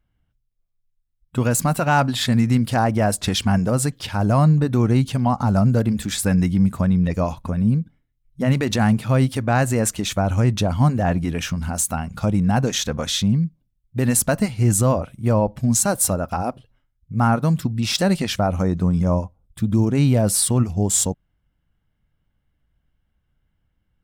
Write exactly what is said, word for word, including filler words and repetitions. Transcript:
تو قسمت قبل شنیدیم که اگه از چشمانداز کلان به دوره‌ای که ما الان داریم توش زندگی می‌کنیم نگاه کنیم، یعنی به جنگ‌هایی که بعضی از کشورهای جهان درگیرشون هستن کاری نداشته باشیم، به نسبت هزار یا پانصد سال قبل مردم تو بیشتر کشورهای دنیا تو دوره‌ای از صلح و ثبات